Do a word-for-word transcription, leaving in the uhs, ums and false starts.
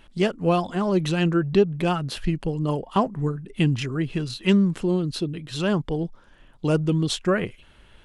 Yet while Alexander did God's people no outward injury, his influence and example led them astray.